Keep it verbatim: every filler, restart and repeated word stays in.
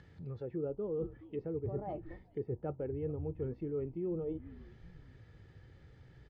nos ayuda a todos, y es algo que se, que se está perdiendo mucho en el siglo veintiuno. Y